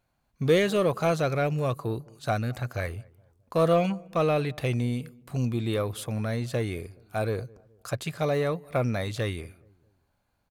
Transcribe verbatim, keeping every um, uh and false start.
बे जर'खा जाग्रा मुवाखौ जानो थाखाय करम पलालिथायनि फुंबिलियाव संनाय जायो आरो खाथिखालायाव राननाय जायो।